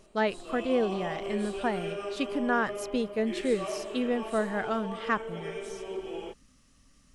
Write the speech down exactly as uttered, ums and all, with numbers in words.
Like Cordelia in the play, she could not speak untruths even for her own happiness.